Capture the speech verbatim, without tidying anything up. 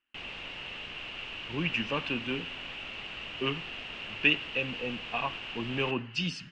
Rue du vingt-deux E B M N A au numéro dix